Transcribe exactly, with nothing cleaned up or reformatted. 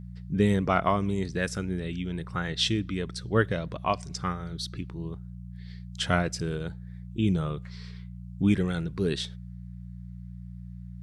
then by all means, that's something that you and the client should be able to work out. But oftentimes people try to, you know, weed around the bush.